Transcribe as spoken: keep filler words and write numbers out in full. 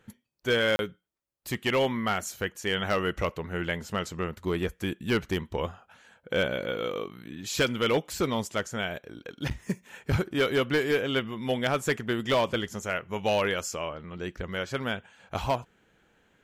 tycker om Mass Effect-serien. Här har vi pratat om hur länge som helst, så behöver vi inte gå jättedjupt in på. Uh, kände väl också någon slags sån här jag, jag, jag blev, eller många hade säkert blivit glada liksom så här, vad var det jag sa eller något liknande, men jag kände mig, jaha,